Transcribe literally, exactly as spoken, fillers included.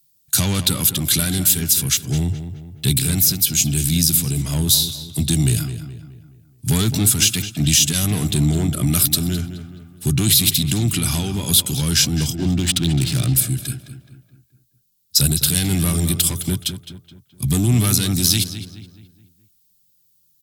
kauerte auf dem kleinen Felsvorsprung, der Grenze zwischen der Wiese vor dem Haus und dem Meer. Wolken versteckten die Sterne und den Mond am Nachthimmel, wodurch sich die dunkle Haube aus Geräuschen noch undurchdringlicher anfühlte. Seine Tränen waren getrocknet, aber nun war sein Gesicht